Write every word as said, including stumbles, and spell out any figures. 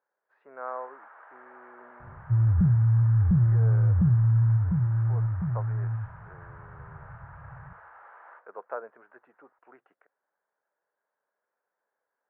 Sinal que se fosse talvez uh, adotado em termos de atitude política